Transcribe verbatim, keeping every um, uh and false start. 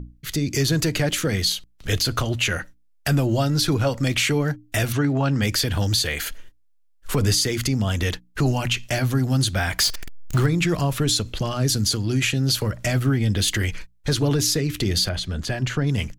Safety isn't a catchphrase, it's a culture. And the ones who help make sure everyone makes it home safe. For the safety-minded who watch everyone's backs, Grainger offers supplies and solutions for every industry, as well as safety assessments and training.